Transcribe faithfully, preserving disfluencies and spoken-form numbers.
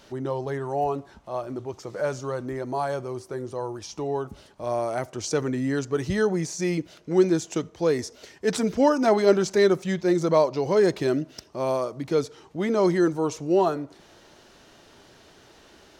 We know later on uh, in the books of Ezra and Nehemiah, those things are restored uh, after seventy years. But here we see when this took place. It's important that we understand a few things about Jehoiakim uh, because we know here in verse one,